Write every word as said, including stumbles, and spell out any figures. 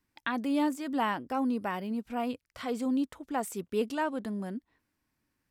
आदैया जेब्ला गावनि बारिनिफ्राय थाइजौनि थफ्लासे बेग लाबोदोंमोन,